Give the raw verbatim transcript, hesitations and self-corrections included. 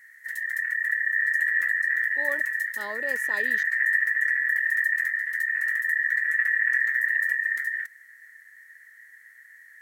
कोण? हांव रे साईश.